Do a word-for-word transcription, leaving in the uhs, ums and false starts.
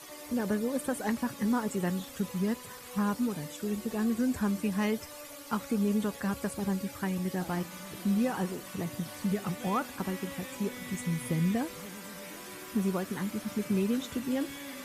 Ja, aber so ist das einfach immer, als sie dann studiert haben oder ins Studium gegangen sind, haben sie halt auch den Nebenjob gehabt, das war dann die freie Mitarbeit hier, also vielleicht nicht hier am Ort, aber jedenfalls hier in diesem Sender. Sie wollten eigentlich nicht mit Medien studieren,